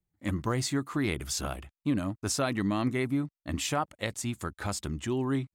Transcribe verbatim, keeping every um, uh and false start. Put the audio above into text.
Embrace your creative side, you know, the side your mom gave you, and shop Etsy for custom jewelry,